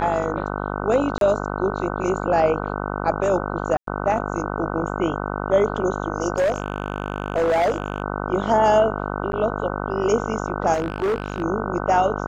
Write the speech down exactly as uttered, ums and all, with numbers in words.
And when you just go to a place like Abeokuta, that's in Ogun State, very close to Lagos, all right, you have lots of places you can go to without